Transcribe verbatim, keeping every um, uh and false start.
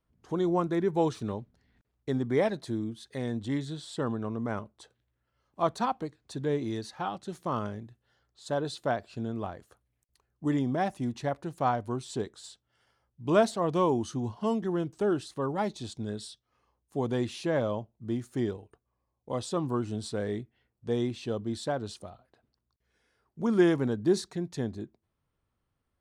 twenty-one day devotional in the Beatitudes and Jesus' Sermon on the Mount. Our topic today is how to find satisfaction in life. Reading Matthew chapter five, verse six. Blessed are those who hunger and thirst for righteousness, for they shall be filled. Or some versions say, they shall be satisfied. We live in a discontented